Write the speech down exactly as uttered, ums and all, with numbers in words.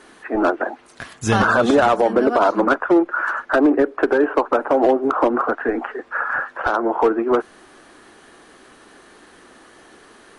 نازنید. همه عوامل برنامه‌تون همین ابتدای صحبت هم عذر میخوام به خاطر اینکه سرماخوردگی باید